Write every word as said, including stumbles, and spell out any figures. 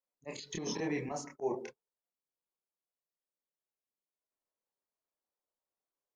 Next Tuesday we must vote.